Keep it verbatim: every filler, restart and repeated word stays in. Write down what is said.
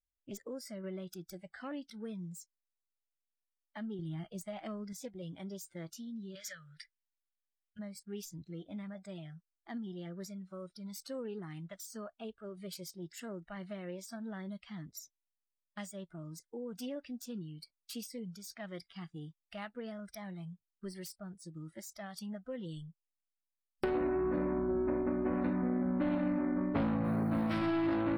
is also related to the Corrie twins. Amelia is their older sibling and is thirteen years old. Most recently in Emmerdale, Amelia was involved in a storyline that saw April viciously trolled by various online accounts. As April's ordeal continued, she soon discovered Kathy, Gabrielle Dowling, was responsible for starting the bullying.